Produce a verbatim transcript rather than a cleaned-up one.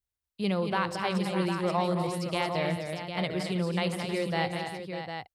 you know, that time was really, we were all in this together. And it was, you know, nice to hear that